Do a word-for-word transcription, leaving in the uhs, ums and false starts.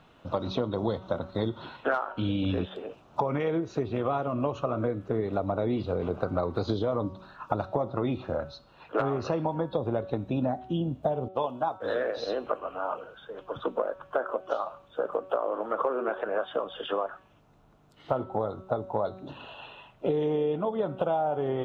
aparición de Westergel, ah, y sí, sí. con él se llevaron no solamente la maravilla del Eternauta, se llevaron a las cuatro hijas. Claro. Pues hay momentos de la Argentina imperdonables. Eh, imperdonables, sí, por supuesto, está contado, se ha contado, lo mejor de una generación se llevaron. Tal cual, tal cual. Eh, no voy a entrar... Eh,